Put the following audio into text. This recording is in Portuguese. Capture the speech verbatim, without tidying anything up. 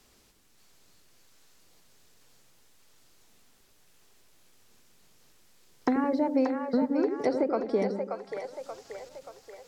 Ah, já vi. Ah, já vi. Uhum. Eu sei qual que é. Eu sei qual que é. Eu sei qual que é. Eu sei qual que é.